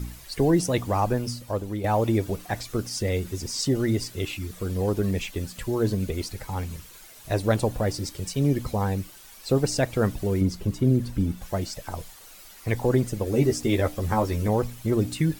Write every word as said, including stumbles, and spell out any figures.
Stories like Robin's are the reality of what experts say is a serious issue for northern Michigan's tourism-based economy. As rental prices continue to climb, service sector employees continue to be priced out. And according to the latest data from Housing North, nearly two